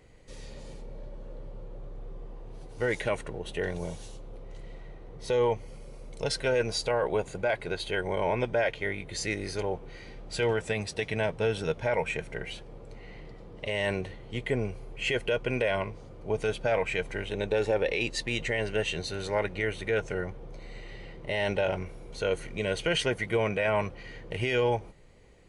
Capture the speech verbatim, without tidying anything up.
Very comfortable steering wheel. So let's go ahead and start with the back of the steering wheel. On the back here you can see these little silver things sticking up. Those are the paddle shifters, and you can shift up and down with those paddle shifters, and it does have an eight speed transmission, so there's a lot of gears to go through. And um, so if you know, especially if you're going down a hill